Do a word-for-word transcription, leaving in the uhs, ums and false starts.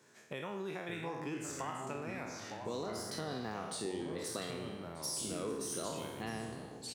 They don't really have any more good spots to land. Well, let's turn now to explaining snow itself and